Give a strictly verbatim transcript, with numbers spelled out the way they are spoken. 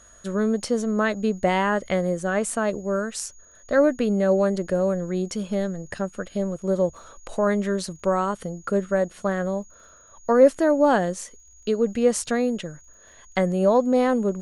His rheumatism might be bad and his eyesight worse. There would be no one to go and read to him and comfort him with little porringers of broth and good red flannel. Or if there was, it would be a stranger, and the old man would